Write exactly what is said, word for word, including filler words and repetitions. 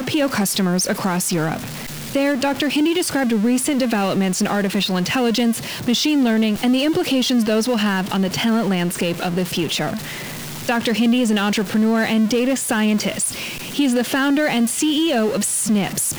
P O customers across Europe. There, Doctor Hindi described recent developments in artificial intelligence, machine learning, and the implications those will have on the talent landscape of the future. Doctor Hindi is an entrepreneur and data scientist. He's the founder and C E O of Snips,